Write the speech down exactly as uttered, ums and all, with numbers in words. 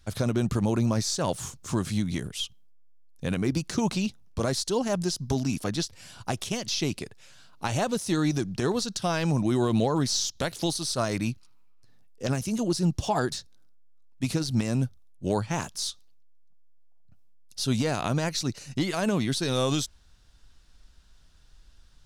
I've kind of been promoting myself for a few years. And it may be kooky, but I still have this belief. I just, I can't shake it. I have a theory that there was a time when we were a more respectful society, and I think it was in part because men wore hats. So yeah, I'm actually, I know you're saying, oh, this